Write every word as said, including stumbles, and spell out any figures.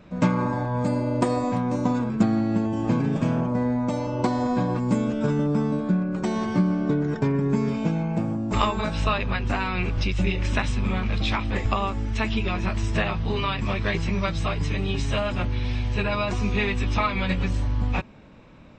Our website went down due to the excessive amount of traffic. Our techie guys had to stay up all night migrating the website to a new server, so there were some periods of time when it was